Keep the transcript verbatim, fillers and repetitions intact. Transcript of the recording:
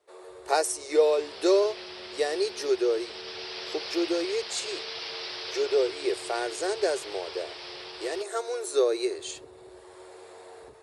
پس یالدا یعنی جدایی. خب جدایی چی؟ جدایی فرزند از مادر، یعنی همون زایش.